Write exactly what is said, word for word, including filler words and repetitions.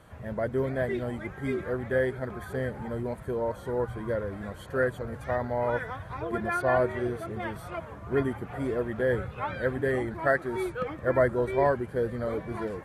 And by doing that, you know, you compete every day, one hundred percent. You know, you won't feel all sore, so you got to, you know, stretch on your time off, get massages, and just really compete every day. Every day in practice, everybody goes hard because, you know, there's a